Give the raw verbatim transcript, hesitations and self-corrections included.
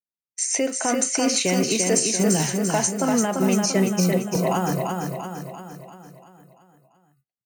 Circumcision is a sunnah, custom not mentioned in the Quran.